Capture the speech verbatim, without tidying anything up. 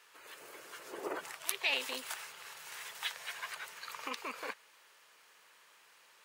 Hi, baby.